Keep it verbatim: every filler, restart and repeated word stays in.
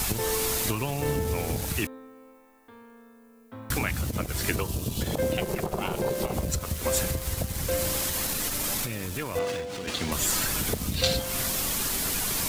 ドローンのいっまい買ったんですけど、結局はほとんど使ってません。えー、では、えーと、いきます。